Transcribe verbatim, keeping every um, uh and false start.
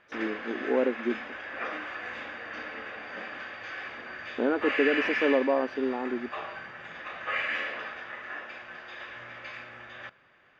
وارد جدا. انا كنت جايب الشاشه ال أربعة وعشرين اللي عندي دي.